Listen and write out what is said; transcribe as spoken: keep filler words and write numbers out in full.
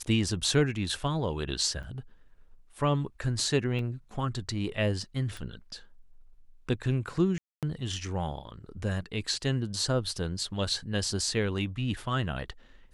These absurdities follow, it is said, from considering quantity as infinite. The conclusion is drawn that extended substance must necessarily be finite,